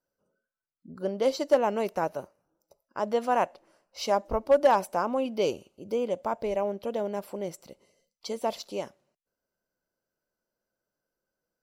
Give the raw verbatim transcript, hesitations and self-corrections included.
Gândește-te la noi, tată. Adevărat. Și apropo de asta, am o idee. Ideile papei erau întotdeauna funestre. Cezar știa.